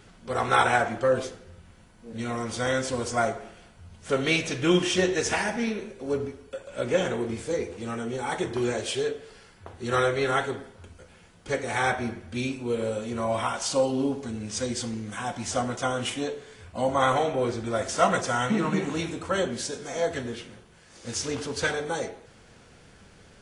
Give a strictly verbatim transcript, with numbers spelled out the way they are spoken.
but I'm not a happy person. You know what I'm saying? So it's like, for me to do shit that's happy would be, again, it would be fake. You know what I mean? I could do that shit. You know what I mean? I could pick a happy beat with a, you know, a hot soul loop and say some happy summertime shit. All my homeboys would be like, summertime? You don't even leave the crib. You sit in the air conditioner and sleep till ten at night.